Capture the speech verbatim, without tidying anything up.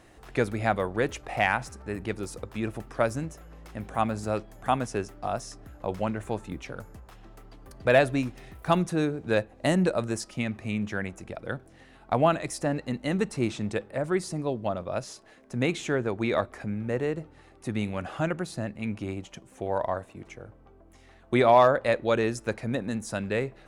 because we have a rich past that gives us a beautiful present and promises, promises us a wonderful future. But as we come to the end of this campaign journey together, I want to extend an invitation to every single one of us to make sure that we are committed to being one hundred percent engaged for our future. We are at what is the Commitment Sunday,